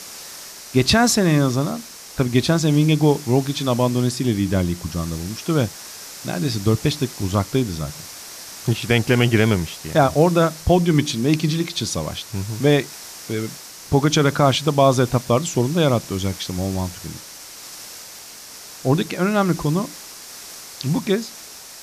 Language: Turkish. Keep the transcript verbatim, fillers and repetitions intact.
Geçen sene nazaran, tabii geçen sene Vingegaard Roglic'in abandonesiyle liderliği kucağında bulmuştu ve neredeyse dört beş dakika uzaktaydı zaten. Hiç denkleme girememişti yani. Yani orada podyum için ve ikincilik için savaştı. Hı hı. Ve e, Pogacar'a karşı da bazı etaplarda sorun da yarattı, özellikle işte Mont Ventoux günü. Oradaki en önemli konu bu kez